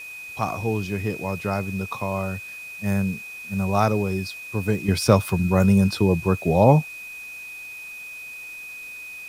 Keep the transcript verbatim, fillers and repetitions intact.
potholes you're hit while driving the car, and in a lot of ways prevent yourself from running into a brick wall.